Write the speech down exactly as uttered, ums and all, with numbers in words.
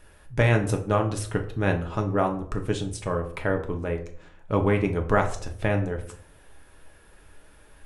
Bands of nondescript men hung round the provision store of Caribou Lake, awaiting a breath to fan their